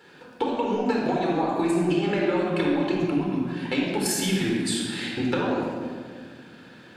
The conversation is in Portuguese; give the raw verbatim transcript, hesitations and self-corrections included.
Todo mundo é bom em alguma coisa, ninguém é melhor do que o outro em tudo. É impossível isso. Então,